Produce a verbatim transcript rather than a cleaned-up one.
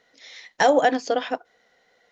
أو أنا الصراحة